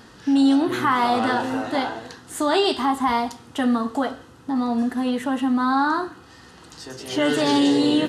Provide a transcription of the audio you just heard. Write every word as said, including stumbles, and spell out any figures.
名牌的，对，所以它才这么贵。那么我们可以说什么？这件衣